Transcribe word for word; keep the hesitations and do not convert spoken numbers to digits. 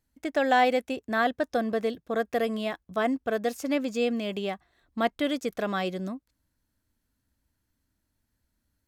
ആയിരത്തിതൊള്ളായിരത്തിനാല്പത്തൊൻപതിൽ പുറത്തിറങ്ങിയ വൻ പ്രദർശനവിജയം നേടിയ മറ്റൊരു ചിത്രമായിരുന്നു